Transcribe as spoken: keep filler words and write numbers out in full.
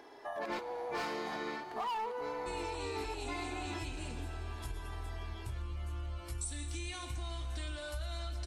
Ceux qui emportent leur